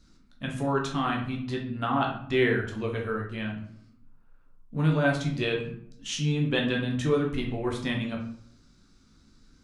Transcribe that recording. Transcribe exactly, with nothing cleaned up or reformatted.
and for a time he did not dare to look at her again. When at last he did, she and Bendon and two other people were standing up